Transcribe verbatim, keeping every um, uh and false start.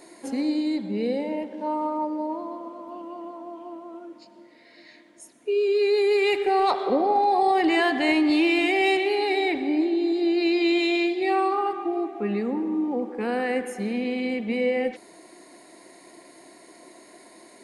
тебе калач. Спи-ка, Оля, да не реви, я куплю-ка тебе